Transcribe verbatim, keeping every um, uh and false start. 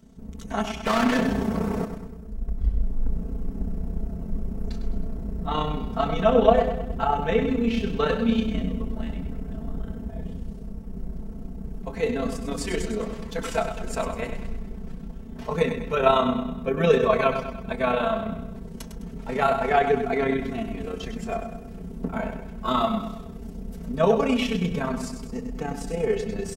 Gosh darn it. Um, um, you know what? Uh, maybe we should let me handle the planning from now on. Okay, no, no, seriously though. Check this out. Check this out, okay? Okay, but um, but really though, I got, I got um, I got, I got a good, I got a good plan here though. Check this out. All right. Um, nobody should be down downstairs in this